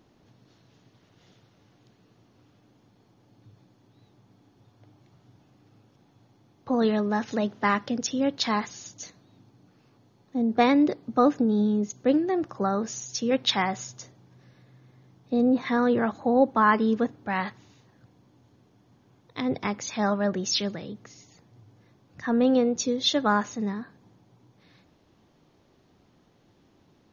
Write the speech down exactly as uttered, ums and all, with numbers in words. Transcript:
Pull your left leg back into your chest and bend both knees, bring them close to your chest. Inhale your whole body with breath and exhale, release your legs. Coming into Shavasana.